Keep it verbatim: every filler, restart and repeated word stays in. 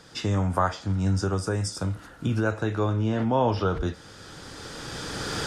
sieją waśń między rodzeństwem i dlatego nie może być